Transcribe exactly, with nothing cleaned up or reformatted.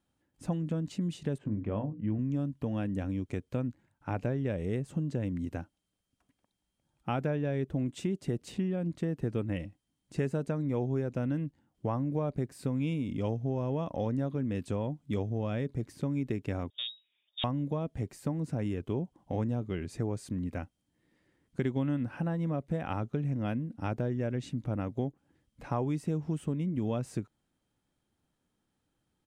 성전 침실에 숨겨 육 년 동안 양육했던 아달랴의 손자입니다. 아달랴의 통치 제칠 년째 되던 해 제사장 여호야다는 왕과 백성이 여호와와 언약을 맺어 여호와의 백성이 되게 하고 왕과 백성 사이에도 언약을 세웠습니다. 그리고는 하나님 앞에 악을 행한 아달랴를 심판하고 다윗의 후손인 요아스가